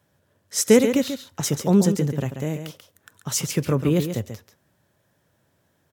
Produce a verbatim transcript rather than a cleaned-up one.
Sterker als je het omzet in de praktijk, als je het geprobeerd hebt.